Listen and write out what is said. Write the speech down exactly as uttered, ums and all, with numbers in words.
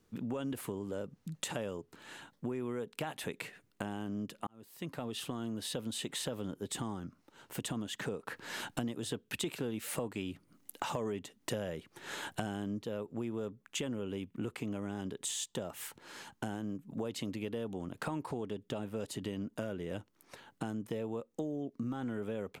wonderful uh, tale. We were at Gatwick, and I think I was flying the seven sixty-seven at the time for Thomas Cook, and it was a particularly foggy, horrid day, and uh, we were generally looking around at stuff and waiting to get airborne. A Concorde had diverted in earlier, and there were all manner of aeroplanes